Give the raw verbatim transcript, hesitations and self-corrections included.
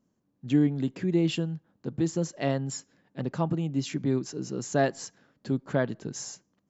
During liquidation, the business ends and the company distributes its assets to creditors.